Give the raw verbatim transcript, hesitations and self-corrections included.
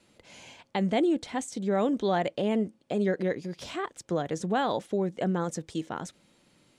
And then you tested your own blood and, and your, your, your cat's blood as well for amounts of P FAS.